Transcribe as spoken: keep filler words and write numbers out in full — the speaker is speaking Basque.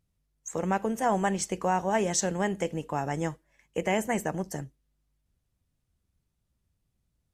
Formakuntza humanistikoagoa jaso nuen teknikoa baino, eta ez naiz damutzen.